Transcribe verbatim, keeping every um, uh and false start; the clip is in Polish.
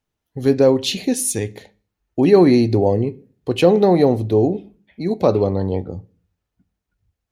Wydał cichy syk, ujął jej dłoń, pociągnął ją w dół i upadła na niego.